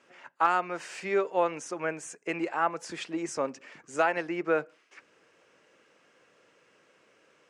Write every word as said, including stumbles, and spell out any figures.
Arme für uns, um uns in die Arme zu schließen und seine Liebe